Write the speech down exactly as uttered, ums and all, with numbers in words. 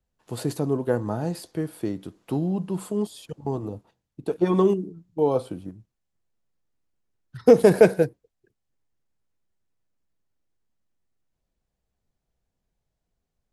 Você está no lugar mais perfeito, tudo funciona. Então, eu não gosto de.